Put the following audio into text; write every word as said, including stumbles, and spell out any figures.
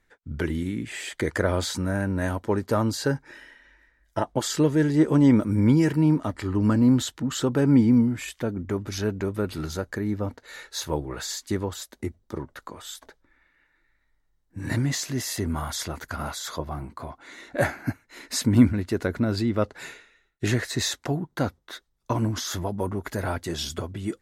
blíž ke krásné Neapolitánce a oslovil ji o ním mírným a tlumeným způsobem, jímž tak dobře dovedl zakrývat svou lstivost i prudkost. Nemysli si, má sladká schovanko, smím-li tě tak nazývat, že chci spoutat onu svobodu, která tě zdobí